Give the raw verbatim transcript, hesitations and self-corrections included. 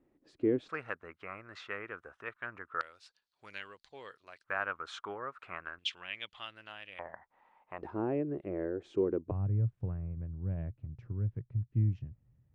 Scarcely had they gained the shade of the thick undergrowth, when a report like that of a score of cannons rang upon the night air, and high in the air soared a body of flame and wreck in terrific confusion.